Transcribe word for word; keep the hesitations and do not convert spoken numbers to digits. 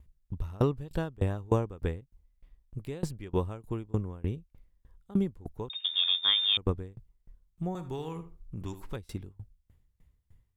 Valve এটা বেয়া হোৱাৰ বাবে গেছ ব্যৱহাৰ কৰিব নোৱাৰি আমি ভোকত মৰাৰ বাবে মই বৰ দুখ পাইছিলোঁ।